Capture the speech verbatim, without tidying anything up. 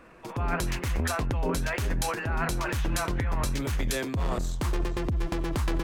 Me piden más.